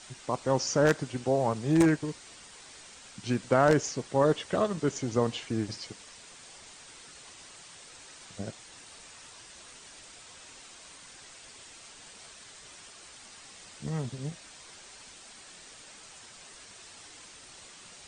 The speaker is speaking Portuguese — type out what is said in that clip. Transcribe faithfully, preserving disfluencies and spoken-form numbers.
o papel certo de bom amigo, de dar esse suporte, que é uma decisão difícil. Né? Uhum.